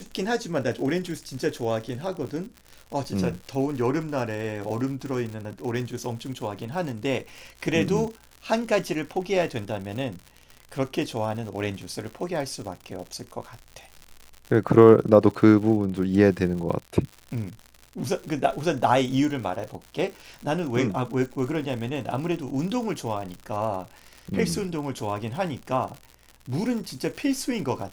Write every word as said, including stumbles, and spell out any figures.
춥긴 하지만 나 오렌지 주스 진짜 좋아하긴 하거든. 어 진짜 음. 더운 여름날에 얼음 들어있는 오렌지 주스 엄청 좋아하긴 하는데 그래도 음. 한 가지를 포기해야 된다면은 그렇게 좋아하는 오렌지 주스를 포기할 수밖에 없을 것 같아. 그래, 그럴 나도 그 부분도 이해되는 것 같아. 음. 우선 그 나, 우선 나의 이유를 말해볼게. 나는 왜, 음. 아, 왜, 왜 그러냐면은 아무래도 운동을 좋아하니까 헬스 음. 운동을 좋아하긴 하니까 물은 진짜 필수인 것 같아.